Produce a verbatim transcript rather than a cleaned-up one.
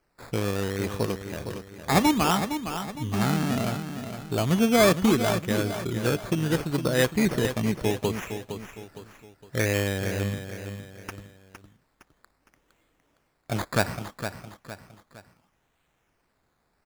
יכולותיה. אממה, מה? למה זה בעייתי? כי זה התחיל מזה שזה בעייתי שיש לנו פורקוס. אז ככה, ככה, ככה.